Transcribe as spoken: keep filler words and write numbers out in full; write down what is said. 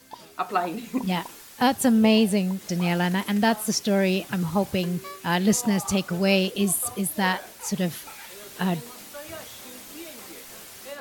applying. Yeah. That's amazing, Daniela, and, and that's the story I'm hoping uh, listeners take away is is that sort of uh,